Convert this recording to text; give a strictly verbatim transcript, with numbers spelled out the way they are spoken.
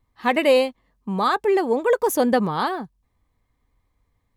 அடடே, மாப்பிள்ளை உங்களுக்கும் சொந்தமா?